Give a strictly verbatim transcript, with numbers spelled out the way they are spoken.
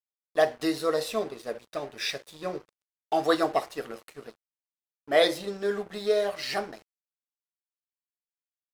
la désolation des habitants de Châtillon en voyant partir leur curé. Mais ils ne l'oublièrent jamais.